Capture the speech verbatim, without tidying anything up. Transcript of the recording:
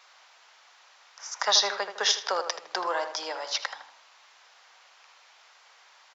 Скажи хоть бы что ты, дура девочка.